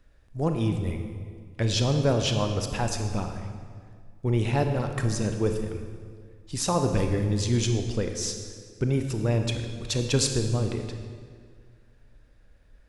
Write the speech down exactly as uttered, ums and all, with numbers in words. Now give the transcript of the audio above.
One evening, as Jean Valjean was passing by, when he had not Cosette with him, he saw the beggar in his usual place, beneath the lantern which had just been lighted.